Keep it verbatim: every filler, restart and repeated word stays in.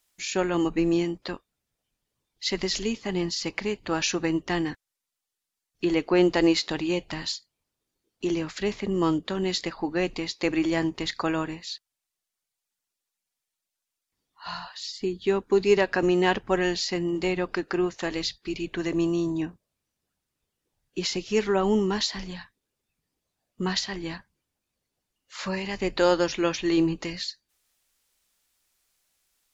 solo movimiento, se deslizan en secreto a su ventana y le cuentan historietas y le ofrecen montones de juguetes de brillantes colores. Ah, si yo pudiera caminar por el sendero que cruza el espíritu de mi niño y seguirlo aún más allá, más allá, fuera de todos los límites.